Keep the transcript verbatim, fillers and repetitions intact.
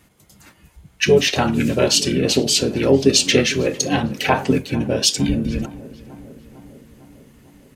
Georgetown University is also the oldest Jesuit and Catholic university in the United States.